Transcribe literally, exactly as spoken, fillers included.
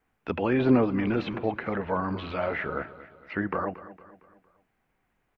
The blazon of the municipal coat of arms is azure, three barreled.